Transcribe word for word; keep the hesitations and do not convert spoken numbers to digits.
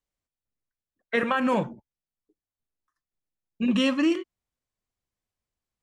Hermano, Gabriel